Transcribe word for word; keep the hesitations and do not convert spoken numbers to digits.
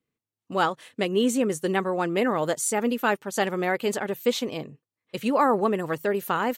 Well, magnesium is the number one mineral that seventy-five percent of Americans are deficient in. If you are a woman over thirty-five,